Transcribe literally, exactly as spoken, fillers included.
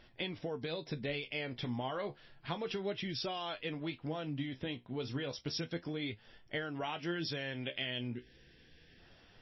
in Fort Bill today and tomorrow. How much of what you saw in week one do you think was real, specifically Aaron Rodgers and and